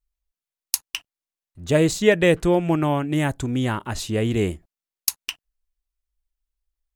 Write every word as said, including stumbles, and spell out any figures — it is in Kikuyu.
Njaĩ ciendetwo mũno nĩ atumia aciairĩ.